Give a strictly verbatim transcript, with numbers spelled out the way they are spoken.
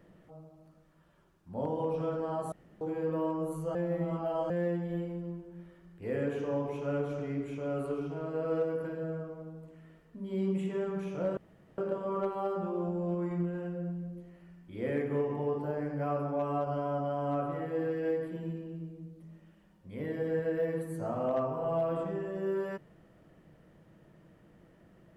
Może nas chyląc za nim, pieszo przeszli przez rzekę, nim się przeto radujmy, Jego potęga włada na wieki. Niech cała ziemia